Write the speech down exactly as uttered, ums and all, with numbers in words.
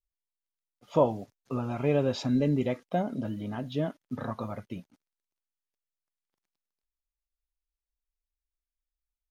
Fou la darrera descendent directa del llinatge Rocabertí.